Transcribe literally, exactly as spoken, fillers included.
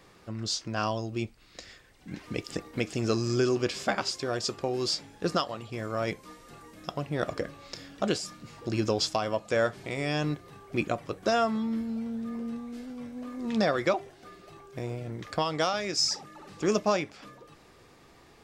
Now it'll be make th make things a little bit faster, I suppose. There's not one here, right? Not one here? Okay. I'll just leave those five up there and meet up with them. There we go. And come on, guys. Through the pipe.